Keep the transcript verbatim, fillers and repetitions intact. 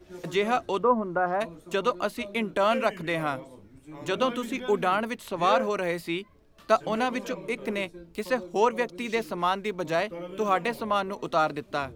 ਅਜਿਹਾ ਉਦੋਂ ਹੁੰਦਾ ਹੈ ਜਦੋਂ ਅਸੀਂ ਇੰਟਰਨ ਰੱਖਦੇ ਹਾਂ। ਜਦੋਂ ਤੁਸੀਂ ਉਡਾਣ ਵਿੱਚ ਸਵਾਰ ਹੋ ਰਹੇ ਸੀ ਤਾਂ ਉਨ੍ਹਾਂ ਵਿੱਚੋਂ ਇੱਕ ਨੇ ਕਿਸੇ ਹੋਰ ਵਿਅਕਤੀ ਦੇ ਸਮਾਨ ਦੀ ਬਜਾਏ ਤੁਹਾਡੇ ਸਮਾਨ ਨੂੰ ਉਤਾਰ ਦਿੱਤਾ।